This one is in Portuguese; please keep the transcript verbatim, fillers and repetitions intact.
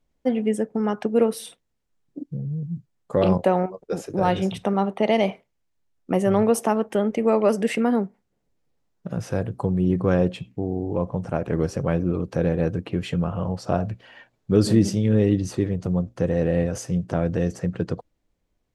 na divisa com Mato Grosso. Hum, Qual é o Então, nome da lá a cidade assim? gente tomava tereré. Mas eu não Hum. gostava tanto igual eu gosto do chimarrão. Ah, sério, comigo é tipo ao contrário. Eu gostei mais do tereré do que o chimarrão, sabe? Meus Uhum. vizinhos, eles vivem tomando tereré assim e tal, e daí sempre eu tô